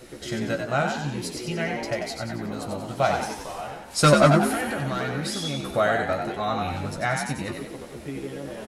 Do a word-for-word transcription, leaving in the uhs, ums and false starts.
that allows you to use T ninety-Text on your Windows mobile device. So a friend of mine recently inquired about the Omni and was asking if